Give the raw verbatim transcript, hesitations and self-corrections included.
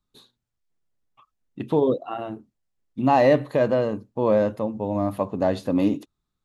E, pô, a- na época era, pô, era tão bom lá na faculdade também.